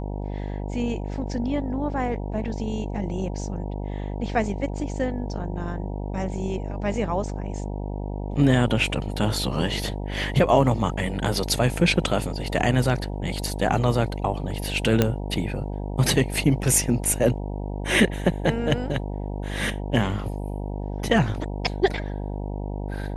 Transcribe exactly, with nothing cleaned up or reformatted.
Sie funktionieren nur, weil weil du sie erlebst und nicht, weil sie witzig sind, sondern weil sie weil sie rausreißen. Ja, das stimmt, da hast du recht. Ich habe auch noch mal einen. Also zwei Fische treffen sich. Der eine sagt nichts, der andere sagt auch nichts. Stille, Tiefe und irgendwie ein bisschen Zen. Mhm. Ja. Tja.